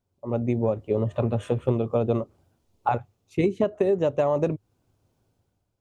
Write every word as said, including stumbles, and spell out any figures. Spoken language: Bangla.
আমরা দিব আরকি অনুষ্ঠানটা সু সুন্দর করার জন্য। আর সেই সাথে যাতে আমাদের